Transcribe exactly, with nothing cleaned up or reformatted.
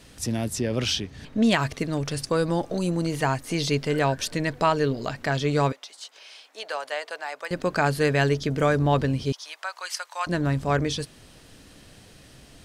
Vakcinacija vrši. Mi aktivno učestvujemo u imunizaciji žitelja opštine Palilula, kaže Jovičić. I dodaje, to najbolje pokazuje veliki broj mobilnih ekipa koji svakodnevno informiše